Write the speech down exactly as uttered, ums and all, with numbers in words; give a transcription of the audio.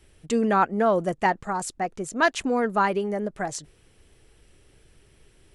do not know that that prospect is much more inviting than the present.